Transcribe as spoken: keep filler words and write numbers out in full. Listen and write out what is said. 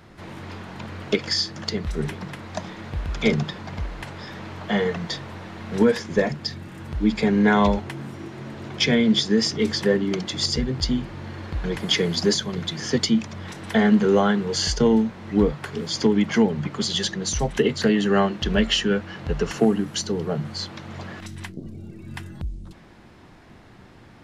X temporary end. And with that we can now change this X value into seventy, and we can change this one into thirty, and the line will still work. It will still be drawn because it's just going to swap the X values around to make sure that the for loop still runs.